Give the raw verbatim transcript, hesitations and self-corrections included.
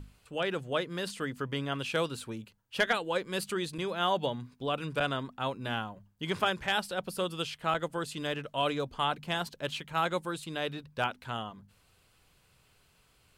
White of White Mystery for being on the show this week. Check out White Mystery's new album, Blood and Venom, out now. You can find past episodes of the Chicagoverse United audio podcast at chicagoverse united dot com.